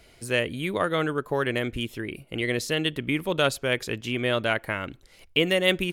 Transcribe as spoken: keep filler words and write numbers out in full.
is that you are going to record an M P three, and you're going to send it to beautiful dust specks at gmail dot com. In that M P